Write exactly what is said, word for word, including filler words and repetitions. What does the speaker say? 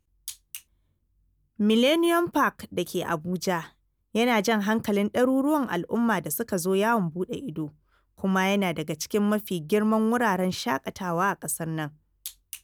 Millennium Park da ke Abuja yana jan hankalin ɗaruruwan al'umma da suka zo yawon buɗe ido, kuma yana daga cikin mafi girman wuraren shaƙatawa a ƙasar nan.